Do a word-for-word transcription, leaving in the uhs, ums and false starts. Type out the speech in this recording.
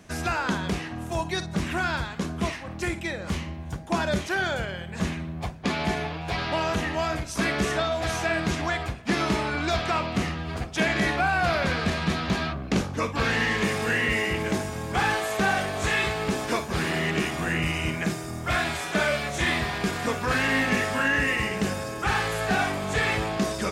Slime, forget the crime, cause we're taking quite a turn. one one six oh Sedgwick, you look up J D Byrne. Cabrini Green, Randstad cheap. Cabrini Green, Randstad cheap. Cabrini Green, Randstad cheap.